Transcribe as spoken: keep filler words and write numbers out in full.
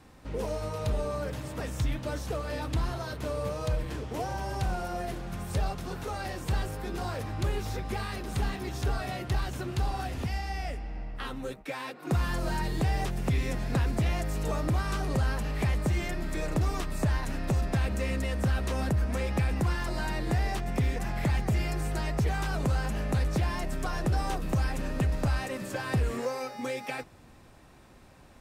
Ой, спасибо, что я молодой. Ой, все плохое за спиной. Мы шагаем за мечтой, ай да за мной. Эй, а мы как малолетки, нам детства мало. Хотим вернуться туда, где нет забот. Мы как малолетки, хотим сначала начать по новой, не париться. Мы как